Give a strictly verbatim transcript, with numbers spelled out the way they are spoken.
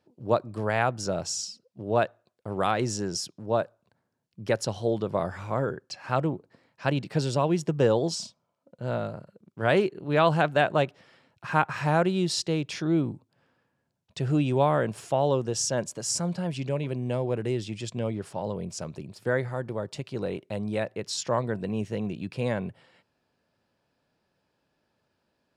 what grabs us, what arises, what gets a hold of our heart. How do how do you? Because there's always the bills, uh, right? We all have that. Like, how how do you stay true to who you are and follow this sense that sometimes you don't even know what it is? You just know you're following something. It's very hard to articulate, and yet it's stronger than anything that you can.